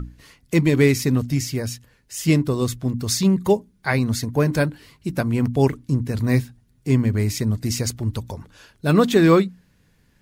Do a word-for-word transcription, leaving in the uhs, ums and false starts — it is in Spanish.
M B S Noticias ciento dos punto cinco, ahí nos encuentran, y también por internet m b s noticias punto com. La noche de hoy